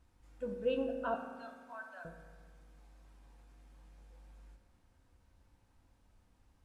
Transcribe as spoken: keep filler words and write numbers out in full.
to bring up the order.